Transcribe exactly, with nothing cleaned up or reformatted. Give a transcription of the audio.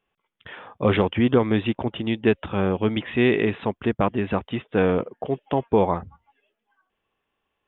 Aujourd'hui, leur musique continue d'être remixée et samplée par des artistes contemporains.